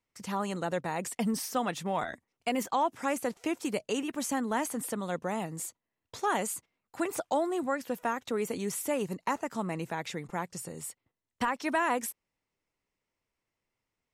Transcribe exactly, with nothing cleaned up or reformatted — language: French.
Italian leather bags, and so much more. And is all priced at fifty to eighty percent less than similar brands. Plus, Quince only works with factories that use safe and ethical manufacturing practices. Pack your bags